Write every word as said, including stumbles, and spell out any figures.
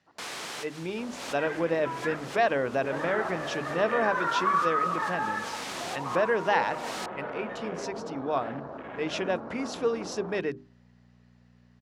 It means that it would have been better that Americans should never have achieved their independence, and better that, in eighteen sixty-one, they should have peacefully submitted